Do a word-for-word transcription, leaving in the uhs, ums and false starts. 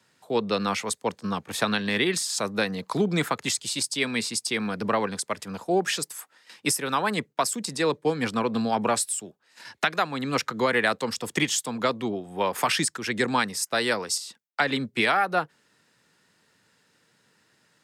хода нашего спорта на профессиональный рельс, создание клубной фактически системы, системы добровольных спортивных обществ и соревнований, по сути дела, по международному образцу. Тогда мы немножко говорили о том, что в тысяча девятьсот тридцать шестом году в фашистской уже Германии состоялась Олимпиада.